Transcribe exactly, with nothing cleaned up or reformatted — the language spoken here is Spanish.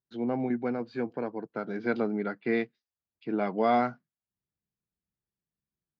es una muy buena opción para fortalecerlas. Mira que, que el agua